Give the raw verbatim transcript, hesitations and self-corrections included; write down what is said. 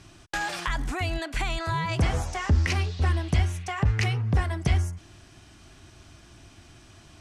I bring the pain like this, that pink venom, this, that pink venom, this.